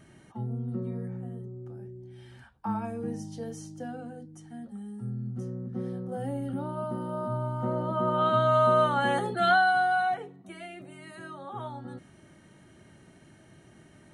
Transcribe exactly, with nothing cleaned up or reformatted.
home in your head, but I was just a tenant laid off, and I gave you a home.